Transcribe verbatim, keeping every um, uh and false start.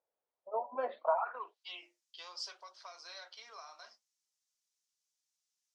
É um mestrado que, que você pode fazer aqui e lá, né?